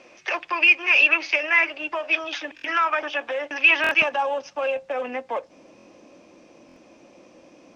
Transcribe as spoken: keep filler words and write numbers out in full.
Odpowiednia ilość energii, powinniśmy pilnować, żeby zwierzę zjadało swoje pełne porcje.